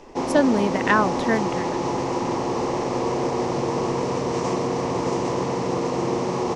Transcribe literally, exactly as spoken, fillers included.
Suddenly the owl turned to her.